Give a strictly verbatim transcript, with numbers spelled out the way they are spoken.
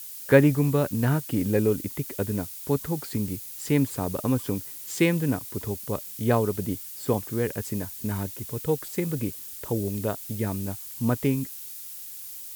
ꯀꯔꯤꯒꯨꯝꯕ ꯅꯍꯥꯛꯀꯤ ꯂꯂꯣꯜ ꯏꯇꯤꯛ ꯑꯗꯨꯅ ꯄꯣꯠꯊꯣꯛꯁꯤꯡꯒꯤ ꯁꯦꯝ ꯁꯥꯕ ꯑꯃꯁꯨꯡ ꯁꯦꯝꯗꯨꯅ ꯄꯨꯊꯣꯛꯄ ꯌꯥꯎꯔꯕꯗꯤ ꯁꯣꯐ꯭ꯠꯋꯦꯌꯔ ꯑꯁꯤꯅ ꯅꯍꯥꯛꯀꯤ ꯄꯣꯠꯊꯣꯛ ꯁꯦꯝꯕꯒꯤ ꯊꯧꯑꯣꯡꯗ ꯌꯥꯝꯅ ꯃꯇꯦꯡ